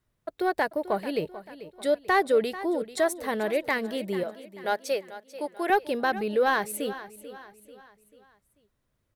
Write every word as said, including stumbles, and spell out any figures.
ରମଣତ୍ୱ ତାକୁ କହିଲେ, ଜୋତା ଯୋଡ଼ିକୁ ଉଚ୍ଚ ସ୍ଥାନରେ ଟାଙ୍ଗି ଦିଅ, ନଚେତ୍ କୁକୁର କିମ୍ବା ବିଲୁଆ ଆସି